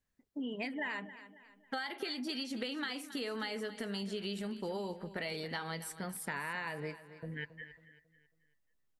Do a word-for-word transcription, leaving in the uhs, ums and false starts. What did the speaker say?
Sim, exato. Claro que ele dirige bem mais que eu, mas eu também dirijo um pouco para ele dar uma descansada.